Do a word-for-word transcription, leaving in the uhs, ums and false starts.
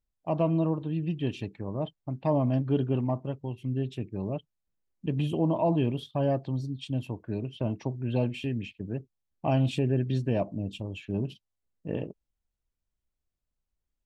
Adamlar orada bir video çekiyorlar. Hani tamamen gır gır matrak olsun diye çekiyorlar. Ve biz onu alıyoruz, hayatımızın içine sokuyoruz. Yani çok güzel bir şeymiş gibi. Aynı şeyleri biz de yapmaya çalışıyoruz. E,